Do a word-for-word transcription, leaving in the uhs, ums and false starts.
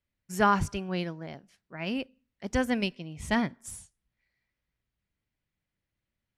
exhausting way to live, right? It doesn't make any sense.